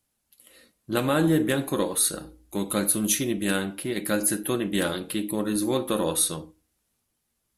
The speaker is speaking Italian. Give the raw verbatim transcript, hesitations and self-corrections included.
La maglia è bianco-rossa, con calzoncini bianchi e calzettoni bianchi con risvolto rosso.